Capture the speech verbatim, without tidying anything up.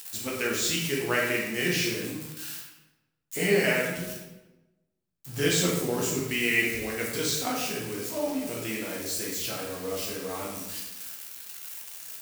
but they're seeking recognition, and this, of course, would be a point of discussion with, oh, you know, the United States, China, Russia, Iran.